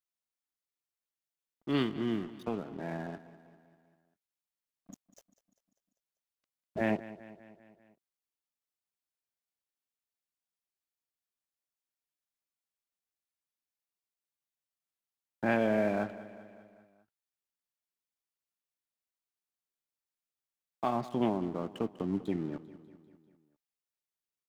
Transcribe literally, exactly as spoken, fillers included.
うんうん、そうだね。ね。へえ。ああ、そうなんだ。ちょっと見てみよう。